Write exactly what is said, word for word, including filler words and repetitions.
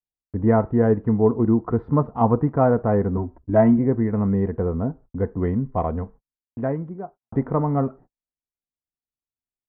വിദ്യാർത്ഥിയായിരിക്കുമ്പോൾ ഒരു ക്രിസ്മസ് അവധിക്കാലത്തായിരുന്നു ലൈംഗിക പീഡനം നേരിട്ടതെന്ന് ഗട്ട്വെയ്ൻ പറഞ്ഞു. ലൈംഗിക അതിക്രമങ്ങൾ